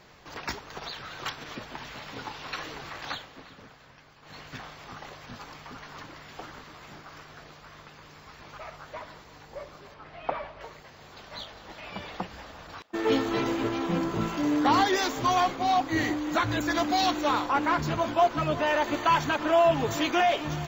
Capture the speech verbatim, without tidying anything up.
Zakaj se ne boca? A kak se bo bocalo, da je raketaš na krovu? Si glej!